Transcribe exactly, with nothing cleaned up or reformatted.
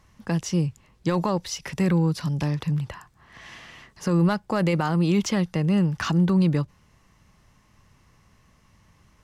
까지 여과 없이 그대로 전달됩니다. 그래서 음악과 내 마음이 일치할 때는 감동이 몇